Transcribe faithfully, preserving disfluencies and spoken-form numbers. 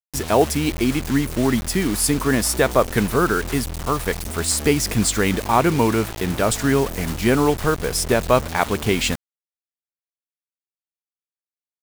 L T eighty-three forty-two synchronous step-up converter is perfect for space-constrained automotive, industrial, and general-purpose step-up applications.